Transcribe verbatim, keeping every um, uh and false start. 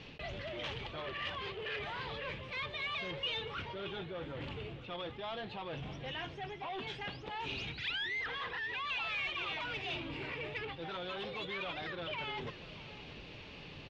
चलो चलो चलो चलो शाबाश, तैयार है शाबाश। इधर आओ, इनको भी इधर आना, इधर